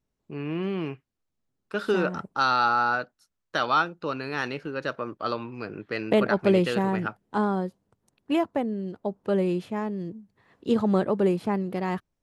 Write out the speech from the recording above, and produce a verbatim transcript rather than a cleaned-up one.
อืมก็คือใช่อ่าแต่ว่าตัวเนื้องานนี่คือก็จะเป็นอารมณ์เหมือนเป็น เป็น Product Manager ถูก operation ไหมครับเอ่อเรียกเป็น operation e-commerce operation ก็ได้